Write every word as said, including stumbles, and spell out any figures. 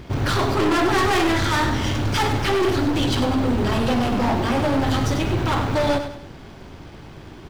ขอบคุณมากมากเลยนะคะถ้าถ้ามีคำติชมอื่นใดยังไงบอกได้เลยนะคะจะได้ไปปรับปรุง